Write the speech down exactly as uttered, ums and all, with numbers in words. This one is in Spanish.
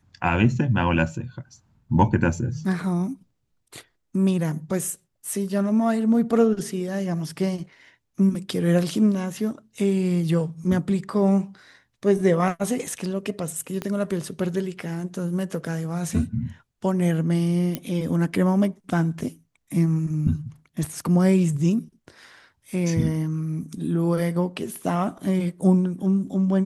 A veces me hago las cejas. ¿Vos qué te haces? Ajá. Mira, pues si yo no me voy a ir muy producida, digamos que me quiero ir al gimnasio, eh, yo me aplico pues de base, es que lo que pasa es que yo tengo la piel súper delicada, entonces me toca de base Ujú, ponerme eh, una crema humectante, em, esto es como de Isdin, sí. em, luego que está eh, un, un un buen